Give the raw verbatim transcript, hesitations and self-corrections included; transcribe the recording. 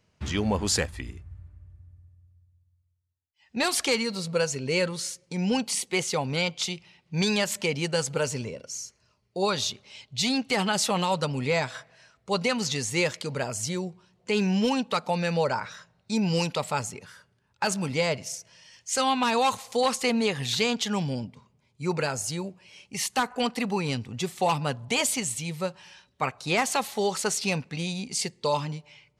Dilma Rousseff. Meus queridos brasileiros e, muito especialmente, minhas queridas brasileiras. Hoje, Dia Internacional da Mulher, podemos dizer que o Brasil tem muito a comemorar e muito a fazer. As mulheres são a maior força emergente no mundo e o Brasil está contribuindo de forma decisiva para que essa força se amplie e se torne